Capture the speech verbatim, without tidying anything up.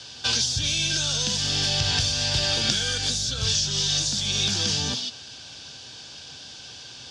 Casino, America's Social Casino.